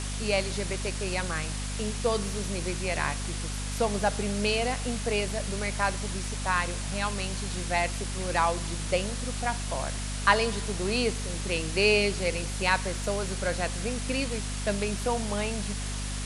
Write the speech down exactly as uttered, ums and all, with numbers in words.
e L G B T Q I A mais, em todos os níveis hierárquicos. Somos a primeira empresa do mercado publicitário realmente diversa e plural de dentro para fora. Além de tudo isso, empreender, gerenciar pessoas e projetos incríveis, também sou mãe de